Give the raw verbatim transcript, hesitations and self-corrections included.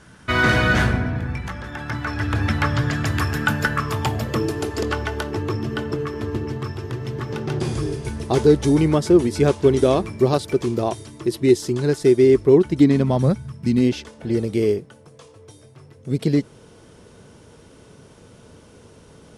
අද ජූනි මාස විසිහත් වනිදා බ්‍රහස්පතින්දා එස් බී එස් සිංහල සේවයේ ප්‍රවෘත්ති ගෙනෙන මම දිනේෂ් ලියනගේ. විකිලික්